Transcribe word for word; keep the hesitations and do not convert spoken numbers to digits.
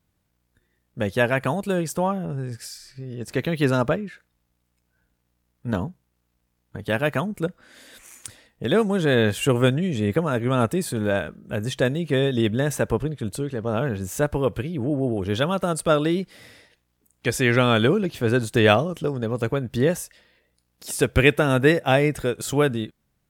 Ben, qu'elle raconte leur histoire. Y a-t-il quelqu'un qui les empêche? Non. Ben, qu'elle raconte, là. Et là, moi, je, je suis revenu, j'ai comme argumenté sur la... Elle dit, je suis tanné que les Blancs s'approprient une culture que les Blancs... J'ai dit, s'approprient? Wow, wow, wow. J'ai jamais entendu parler que ces gens-là, là, qui faisaient du théâtre, là, ou n'importe quoi, une pièce, qui se prétendaient être soit des...